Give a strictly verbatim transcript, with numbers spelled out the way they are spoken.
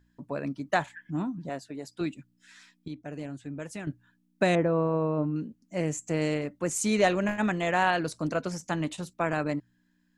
lo pueden quitar, ¿no? Ya eso ya es tuyo. Y perdieron su inversión. Pero, este, pues sí, de alguna manera los contratos están hechos para beneficiar